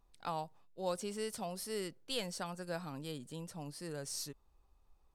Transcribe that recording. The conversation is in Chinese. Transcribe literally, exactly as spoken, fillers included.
哦，我其实从事电商这个行业已经从事了十